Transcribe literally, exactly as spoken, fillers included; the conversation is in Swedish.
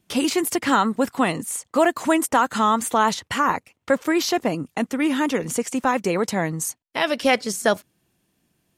Vacations to come with Quince. Go to quince.com slash pack for free shipping and three sixty-five day returns. Ever catch yourself